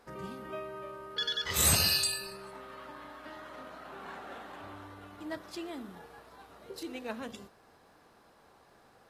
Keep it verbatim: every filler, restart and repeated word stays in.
Inapcingan. Ciningahan.